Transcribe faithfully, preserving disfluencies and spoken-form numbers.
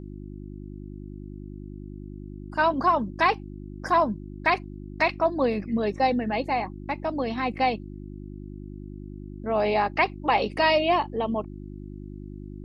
Không, không, cách không, cách cách có mười mười cây, mười mấy cây à? Cách có mười hai cây. Rồi à, cách bảy cây á là một